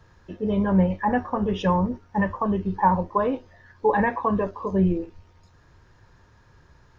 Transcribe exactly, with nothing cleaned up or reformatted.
il est nommé anaconda jaune, anaconda du Paraguay ou anaconda coriou.